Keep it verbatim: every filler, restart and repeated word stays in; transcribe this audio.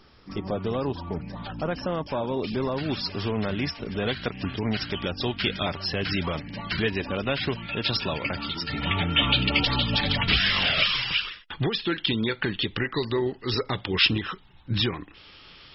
І па-беларуску. А таксама Павел Белавус, журналіст, дырэктар культурніцкай пляцоўкі «Арт-Сядзіба». Вядзе перадачу Вячаслав Ракіцкі. Вось толькі некалькі прыкладаў з апошніх дзён.